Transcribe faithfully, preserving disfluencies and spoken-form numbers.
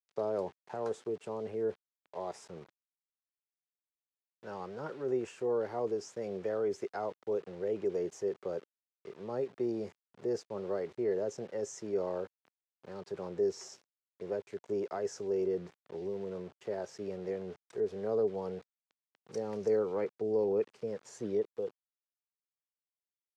style power switch on here. Awesome. Now I'm not really sure how this thing varies the output and regulates it, but it might be this one right here. That's an S C R mounted on this electrically isolated aluminum chassis, and then there's another one down there right below it. Can't see it, but